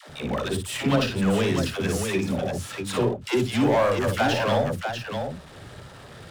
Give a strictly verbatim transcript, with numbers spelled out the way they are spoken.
anymore. There's too much noise for the signal. So if you are a professional,